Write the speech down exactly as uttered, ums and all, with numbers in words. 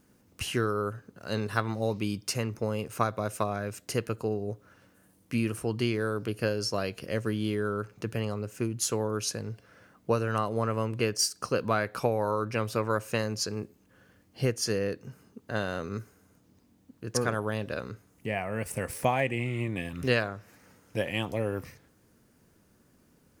pure and have them all be ten point five by five typical beautiful deer, because like every year, depending on the food source and whether or not one of them gets clipped by a car or jumps over a fence and hits it, um, it's kind of random. Yeah, or if they're fighting and yeah, the antler